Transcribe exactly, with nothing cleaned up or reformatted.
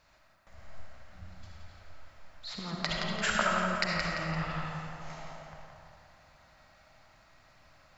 Смотрешка ТВ.